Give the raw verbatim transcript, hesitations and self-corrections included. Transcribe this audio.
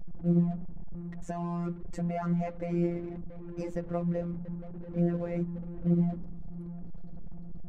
So to be unhappy is a problem in a way.